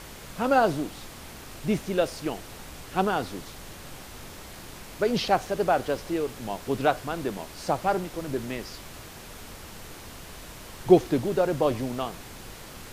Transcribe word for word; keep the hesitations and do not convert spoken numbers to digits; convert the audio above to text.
همه از اوست، دیستیلاسیون همه از اوست. و این شخصیت برجسته ما، قدرتمند ما، سفر میکنه به مصر، گفتگو داره با یونان،